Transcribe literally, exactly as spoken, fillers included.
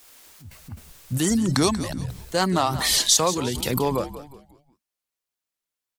Vingummen, denna sagolika gåva.